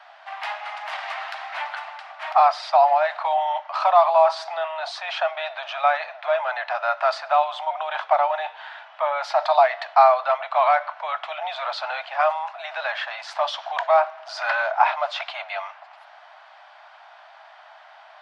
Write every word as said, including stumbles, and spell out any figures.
السلام علیکم. ښه راغلاست. نن سې شنبې د جولای دویمه نیټه ده. تاسې دا او زموږ نورې خپرونې په سټلایټ او د امریکا غږ په ټولنیزو رسنیو کې هم لیدلی شئ. ستاسو کوربه زه احمد شکیب یم.